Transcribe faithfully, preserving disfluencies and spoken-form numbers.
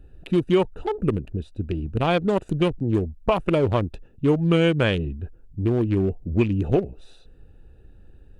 Thank you for your compliment, Mister B, but I have not forgotten your buffalo hunt, your mermaid, nor your woolly horse.